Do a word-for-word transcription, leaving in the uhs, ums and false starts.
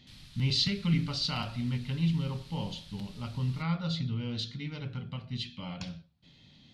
Nei secoli passati il meccanismo era opposto: la contrada si doveva iscrivere per partecipare.